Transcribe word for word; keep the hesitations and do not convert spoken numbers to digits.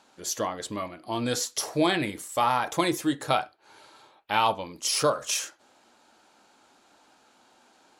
the strongest moment. On this twenty-five, twenty-three cut album, Church,